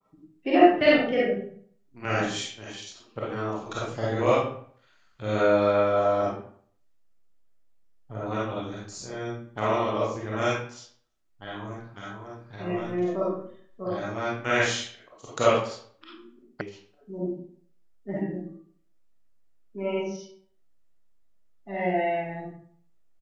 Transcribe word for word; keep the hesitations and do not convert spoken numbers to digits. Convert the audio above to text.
في ناس بتعمل كده. ماشي ماشي، طب خلينا نفكر في حاجة بقى. آه... حيوان ولا إنسان؟ حيوان ولا قصدي جماد؟ حيوان حيوان حيوان آه، فكر فكر. حيوان، ماشي. فكرت. ماشي. آه